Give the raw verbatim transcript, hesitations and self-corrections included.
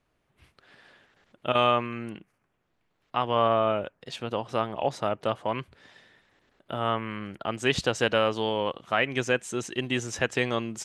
Ähm, aber ich würde auch sagen, außerhalb davon, ähm, an sich, dass er da so reingesetzt ist in dieses Setting und